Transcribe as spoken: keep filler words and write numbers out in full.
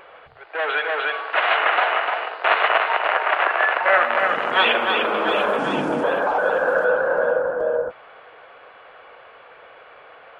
Держи, держи.